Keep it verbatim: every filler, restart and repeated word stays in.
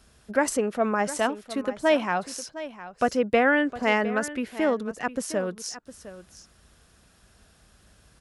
dressing from myself to the playhouse, but a barren plan must be filled with episodes.